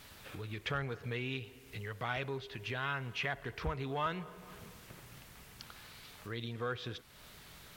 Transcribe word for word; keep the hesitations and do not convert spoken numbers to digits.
Will you turn with me in your Bibles to John chapter twenty-one, reading verses